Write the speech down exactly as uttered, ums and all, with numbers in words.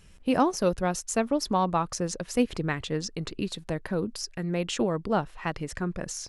He also thrust several small boxes of safety matches into each of their coats and made sure Bluff had his compass.